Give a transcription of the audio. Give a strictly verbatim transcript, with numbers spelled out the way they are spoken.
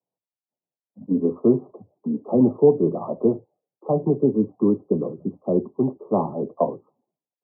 Diese Schrift, die keine Vorbilder hatte, zeichnete sich durch Geläufigkeit und Klarheit aus.